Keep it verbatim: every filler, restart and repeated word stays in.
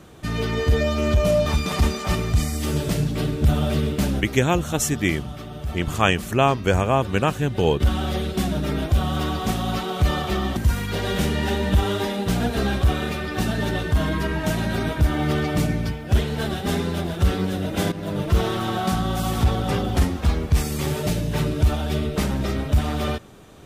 מקהל חסידים עם חיים פלם והרב מנחם ברוד.